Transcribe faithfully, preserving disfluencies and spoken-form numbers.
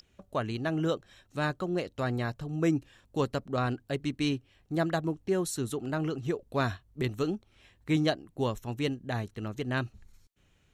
quản lý năng lượng và công nghệ tòa nhà thông minh của tập đoàn a pê pê nhằm đạt mục tiêu sử dụng năng lượng hiệu quả, bền vững, ghi nhận của phóng viên Đài Tiếng nói Việt Nam.